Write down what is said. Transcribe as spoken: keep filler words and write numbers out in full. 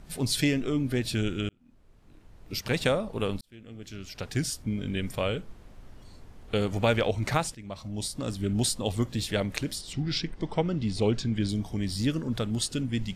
uns fehlen irgendwelche äh, Sprecher oder uns fehlen irgendwelche Statisten in dem Fall. Äh, wobei wir auch ein Casting machen mussten. Also wir mussten auch wirklich, wir haben Clips zugeschickt bekommen, die sollten wir synchronisieren und dann mussten wir die